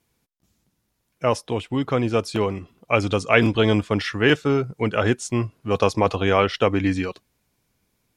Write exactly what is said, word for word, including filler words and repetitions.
Erst durch Vulkanisation, also das Einbringen von Schwefel und Erhitzen, wird das Material stabilisiert.